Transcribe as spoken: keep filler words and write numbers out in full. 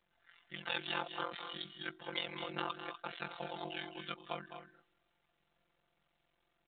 Il devient ainsi le premier monarque à s'être rendu aux deux pôles.